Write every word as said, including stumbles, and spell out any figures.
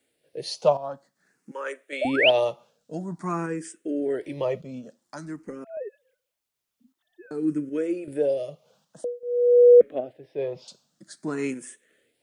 a stock might be uh, overpriced or it might be underpriced. So the way the hypothesis explains